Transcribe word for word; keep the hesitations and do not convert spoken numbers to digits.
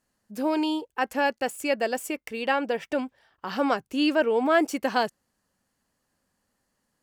धोनी अथ तस्य दलस्य क्रीडां द्रष्टुम् अहम् अतीव रोमाञ्चितः अस्मि।